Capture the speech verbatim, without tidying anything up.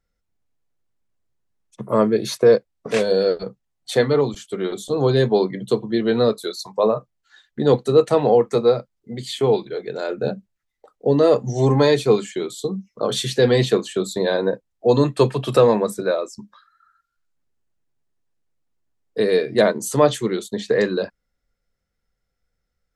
Abi işte e, çember oluşturuyorsun. Voleybol gibi topu birbirine atıyorsun falan. Bir noktada tam ortada bir kişi oluyor genelde. Ona vurmaya çalışıyorsun. Ama şişlemeye çalışıyorsun yani. Onun topu tutamaması lazım. E, yani smaç vuruyorsun işte elle.